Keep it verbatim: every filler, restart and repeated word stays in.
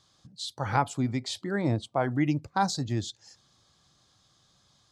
Perhaps we've experienced by reading passages